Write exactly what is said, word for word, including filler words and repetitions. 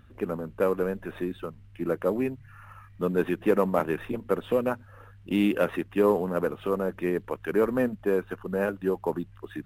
que lamentablemente se hizo en Quilacahuín, donde asistieron más de cien personas y asistió una persona que posteriormente a ese funeral dio COVID positivo.